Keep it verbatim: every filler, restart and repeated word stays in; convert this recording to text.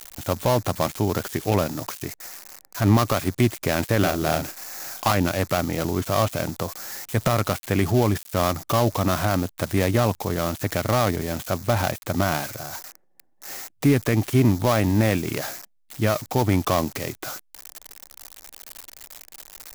mutta valtavan suureksi olennoksi. Hän makasi pitkään selällään, aina epämieluisa asento, ja tarkasteli huolissaan kaukana häämöttäviä jalkojaan sekä raajojensa vähäistä määrää. Tietenkin vain neljä, ja kovin kankeita.